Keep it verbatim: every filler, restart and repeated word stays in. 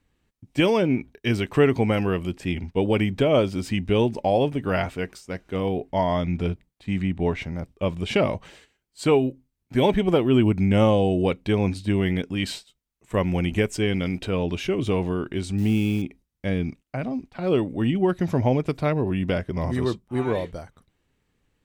Dylan is a critical member of the team, but what he does is he builds all of the graphics that go on the T V portion of the show. So the only people that really would know what Dylan's doing, at least from when he gets in until the show's over, is me and I don't. Tyler, were you working from home at the time, or were you back in the office? We were. We were all back.